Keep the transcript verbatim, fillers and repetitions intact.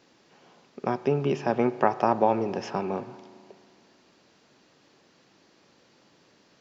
Nothing beats having Prata Bomb in the summer.